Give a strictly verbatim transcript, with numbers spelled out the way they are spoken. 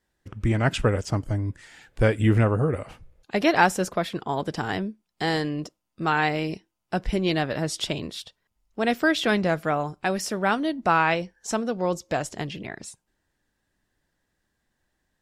be an expert at something that you've never heard of? I get asked this question all the time, and my opinion of it has changed. When I first joined DevRel, I was surrounded by some of the world's best engineers.